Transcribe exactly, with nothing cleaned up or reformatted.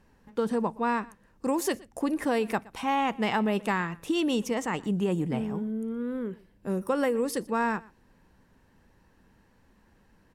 ตัวเธอบอกว่ารู้สึกคุ้นเคยกับแพทย์ในอเมริกาที่มีเชื้อสายอินเดียอยู่แล้วเออก็เลยรู้สึกว่า